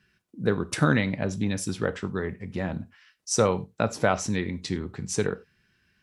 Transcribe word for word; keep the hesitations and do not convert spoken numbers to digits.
they're returning as Venus is retrograde again. So that's fascinating to consider.